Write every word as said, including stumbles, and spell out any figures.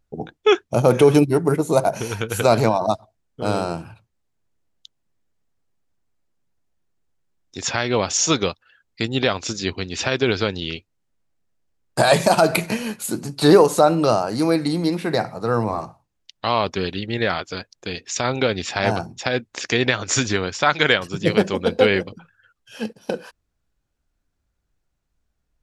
呃，周星驰不是四大四大天王啊。嗯，嗯，你猜一个吧，四个，给你两次机会，你猜对了算你赢。哎呀，给是只有三个，因为黎明是俩字儿嘛。啊，对，黎明俩字，对，三个你猜吧，嗯，猜给你两次机会，三个两次机会总能对吧？